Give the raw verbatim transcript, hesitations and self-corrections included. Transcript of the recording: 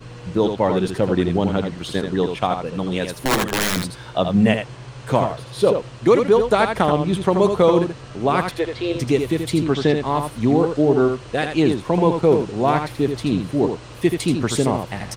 Built Bar that is covered in one hundred percent real chocolate and only has four grams of net carbs. So go to built dot com, use promo code locked fifteen to get fifteen percent off your order. That is promo code locked fifteen for fifteen percent off at